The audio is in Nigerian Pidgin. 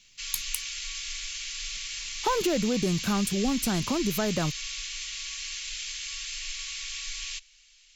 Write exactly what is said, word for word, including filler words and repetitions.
hundred wey dem count one time come divide am